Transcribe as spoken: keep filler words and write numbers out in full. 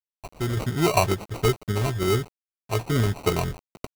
römischen Uradelsgeschlecht Navil aus dem Münsterland.